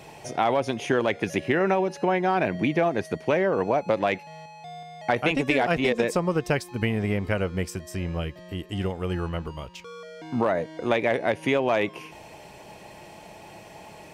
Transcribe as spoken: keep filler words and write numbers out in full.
I wasn't sure, like, does the hero know what's going on and we don't as the player or what? But, like, I think, I think the that, idea I think that, that some of the text at the beginning of the game kind of makes it seem like you don't really remember much. Right. Like, I, I feel like